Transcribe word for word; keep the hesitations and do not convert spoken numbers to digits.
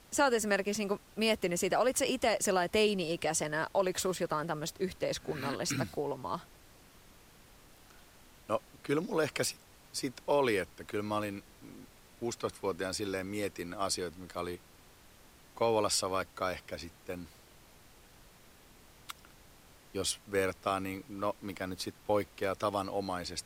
Sä oot esimerkiksi niin miettinyt siitä, olit sä itse sellainen teini-ikäisenä, oliko sus jotain tämmöistä yhteiskunnallista kulmaa? No kyllä mulla ehkä sit, sit oli, että kyllä mä olin kuusitoistavuotiaan silleen mietin asioita, mikä oli Kouvolassa vaikka ehkä sitten, jos vertaa, niin no mikä nyt sitten poikkeaa tavanomaisesta